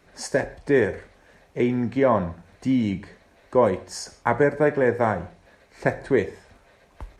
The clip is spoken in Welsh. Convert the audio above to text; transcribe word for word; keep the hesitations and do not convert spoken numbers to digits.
Stepdir, Eingion, Dug, Goets, Aberdaugleddau, Lletwyth.